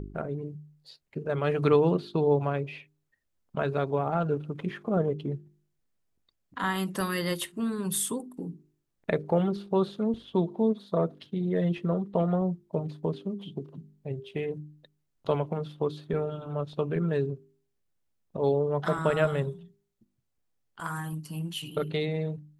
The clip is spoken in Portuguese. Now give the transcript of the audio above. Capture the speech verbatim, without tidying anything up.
Aí, se quiser mais grosso ou mais, mais aguado, tu que escolhe aqui. Ah, então ele é tipo um suco? É como se fosse um suco, só que a gente não toma como se fosse um suco. A gente toma como se fosse uma sobremesa ou um Ah, acompanhamento. ah, Só entendi. que